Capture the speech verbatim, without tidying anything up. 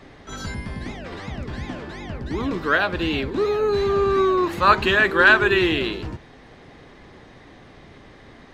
Woo, gravity! Woo! Fuck yeah, gravity!